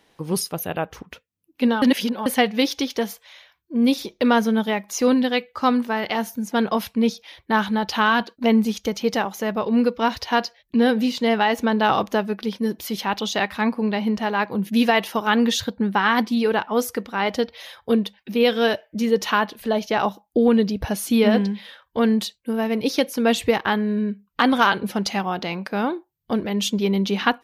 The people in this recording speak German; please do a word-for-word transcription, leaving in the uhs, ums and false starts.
gewusst, was er da tut. Genau. Es ist halt wichtig, dass nicht immer so eine Reaktion direkt kommt, weil erstens man oft nicht nach einer Tat, wenn sich der Täter auch selber umgebracht hat, ne, wie schnell weiß man da, ob da wirklich eine psychiatrische Erkrankung dahinter lag und wie weit vorangeschritten war die oder ausgebreitet und wäre diese Tat vielleicht ja auch ohne die passiert. Mhm. Und nur weil, wenn ich jetzt zum Beispiel an andere Arten von Terror denke und Menschen, die in den Dschihad